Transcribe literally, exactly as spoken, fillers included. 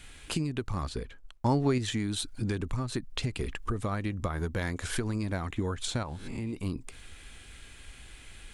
Kia Deposit. Always use the deposit ticket provided by the bank, filling it out yourself in ink.